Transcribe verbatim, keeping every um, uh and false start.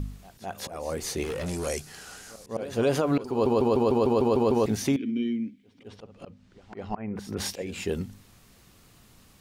That's how I see it anyway. Right, so let's have a look at what, what, what, what, what, what, what. You can see the moon just up, up behind the station.